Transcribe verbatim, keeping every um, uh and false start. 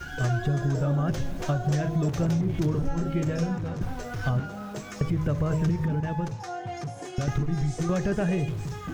आमच्या गोदामात अज्ञात लोकांनी तोडफोड केल्यानंतर आगची तपासणी करण्याबद्दल थोडी भीती वाटत आहे.